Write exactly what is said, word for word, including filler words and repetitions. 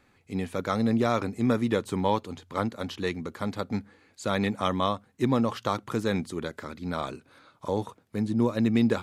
in den vergangenen Jahren immer wieder zu Mord- und Brandanschlägen bekannt hatten, seien in Armagh immer noch stark präsent, so der Kardinal, auch wenn sie nur eine Minderheit